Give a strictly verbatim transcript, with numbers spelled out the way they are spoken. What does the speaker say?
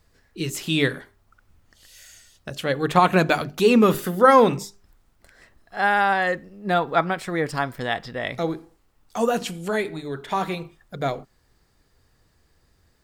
is here. That's right. We're talking about Game of Thrones. Uh, no, I'm not sure we have time for that today. Oh, we, oh, that's right. We were talking about